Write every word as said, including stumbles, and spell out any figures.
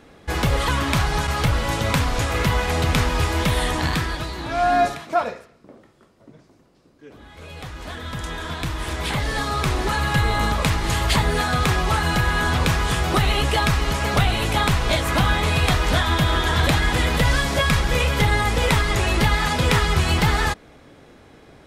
Cut it. Good. Hello world, hello world. Wake up, wake up, it's party o'clock.